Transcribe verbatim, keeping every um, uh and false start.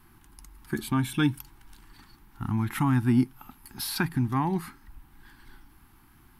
fits nicely. And we'll try the second valve.